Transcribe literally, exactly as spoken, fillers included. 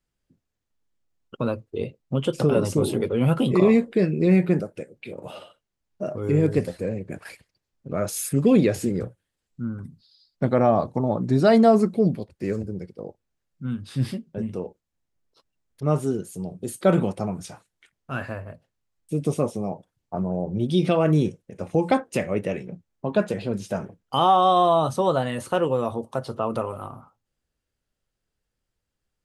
とかだっけ？もうちょっと高いような気もするけど、よんひゃくえんか。よんひゃくえん、よんひゃくえんだったよ、今日。あ、よんひゃくえんだったよ、よんひゃくえん。だから、すごい安いよ。うん。だから、このデザイナーズコンボって呼んでんだけど、うん。えっと、まず、その、エスカルゴを頼むじゃん。はいはいはい。ずっとさ、その、あの、右側に、えっと、フォカッチャが置いてあるよ。フォカッチャが表示してあるの。ああ、そうだね。エスカルゴはホッカッチャと合うだろうな。